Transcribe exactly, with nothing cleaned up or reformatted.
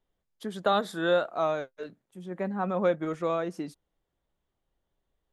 就是当时呃，就是跟他们会，比如说一起